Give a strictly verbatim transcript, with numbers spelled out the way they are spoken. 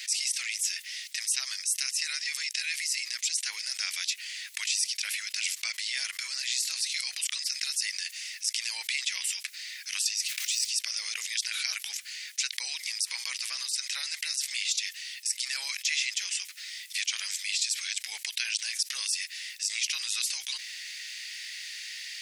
z stolicy. Tym samym stacje radiowe i telewizyjne przestały nadawać. Pociski trafiły też w Babi Jar, były nazistowski obóz koncentracyjny. Zginęło pięć osób. Rosyjskie pociski spadały również na Charków. Przed południem zbombardowano centralny plac w mieście. Zginęło dziesięć osób. Wieczorem w mieście słychać było potężne eksplozje. Zniszczony został kon...